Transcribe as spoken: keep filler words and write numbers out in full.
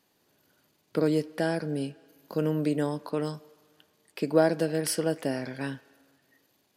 Proiettarmi con un binocolo che guarda verso la terra